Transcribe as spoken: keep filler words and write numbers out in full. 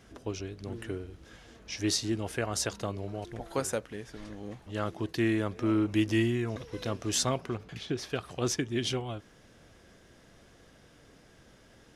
projet. Donc euh, je vais essayer d'en faire un certain nombre. Pourquoi ça plaît selon vous? Il y a un côté un peu B D, un côté un peu simple. J'espère croiser des gens.